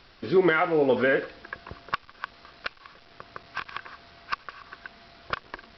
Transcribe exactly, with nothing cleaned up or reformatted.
Zoom out a little bit.